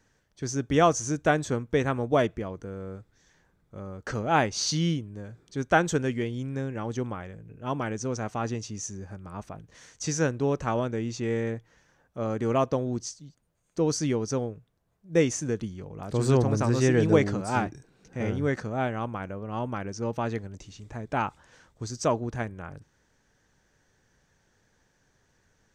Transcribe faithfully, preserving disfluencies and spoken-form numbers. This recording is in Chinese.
就是不要只是单纯被他们外表的呃可爱吸引了，就是单纯的原因呢，然后就买了，然后买了之后才发现其实很麻烦。其实很多台湾的一些呃流浪动物都是有这种类似的理由啦，都是我们这些人的无知，就是通常都是因为可爱，嗯、因为可爱，然后买了，然后买了之后发现可能体型太大，或是照顾太难。